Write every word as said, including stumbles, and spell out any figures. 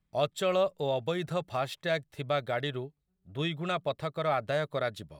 ଅଚଳ ଓ ଅବୈଧ ଫାସ୍‌ଟ୍ୟାଗ୍ ଥିବା ଗାଡ଼ିରୁ ଦୁଇଗୁଣା ପଥକର ଆଦାୟ କରାଯିବ ।